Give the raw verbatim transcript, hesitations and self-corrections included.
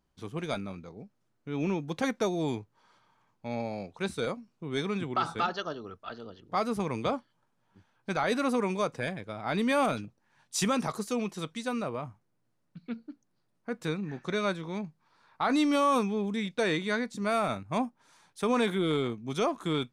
소리가 안 나온다고. 오늘 못하겠다고 어 그랬어요. 왜 그런지 모르겠어요. 빠, 빠져가지고 그래. 빠져가지고. 빠져서 그런가? 나이 들어서 그런 것 같아. 애가. 아니면 지만 다크소울 못해서 삐졌나 봐. 하여튼 뭐 그래가지고 아니면 뭐 우리 이따 얘기하겠지만 어 저번에 그 뭐죠 그